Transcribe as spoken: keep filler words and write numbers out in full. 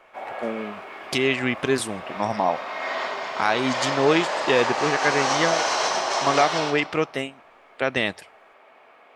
com queijo e presunto, normal. Aí de noite, é, depois da academia, mandava um whey protein pra dentro.